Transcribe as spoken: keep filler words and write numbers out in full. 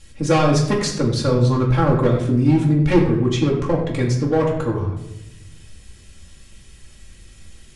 His eyes fixed themselves on a paragraph in the evening paper which he had propped against the water carafe.